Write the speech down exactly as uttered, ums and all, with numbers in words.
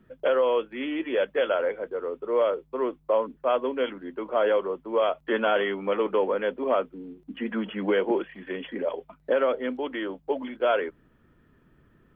အဲ့တော့ဈေးတွေကတက်လာတဲ့ခါကျတော့သူတို့ကသူတို့တောင်းစားသုံးတဲ့လူတွေဒုက္ခရောက်တော့သူကတင်တာတွေမလုပ်တော့ဘဲနဲ့သူဟာသူ G two G ဝယ်ဖို့အစီအစဉ်ရှိတာပေါ့အဲ့တော့ import တွေကိုပုဂ္ဂလိကတွေ